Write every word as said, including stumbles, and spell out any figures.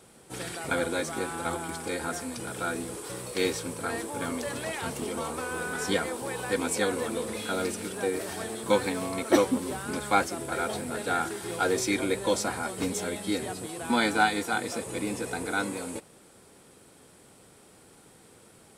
La verdad es que el trabajo que ustedes hacen en la radio es un trabajo supremamente importante y yo lo valoro demasiado, demasiado lo valoro. Cada vez que ustedes cogen un micrófono no es fácil pararse allá a decirle cosas a quién sabe quién. Como esa, esa, esa experiencia tan grande donde